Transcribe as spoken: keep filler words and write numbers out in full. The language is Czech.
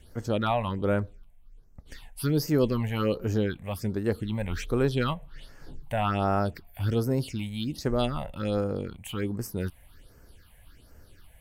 pokračovat dál, no, protože co si myslí o tom, že, že vlastně teď chodíme do školy, že jo, tak hrozných lidí třeba člověk vůbec ne,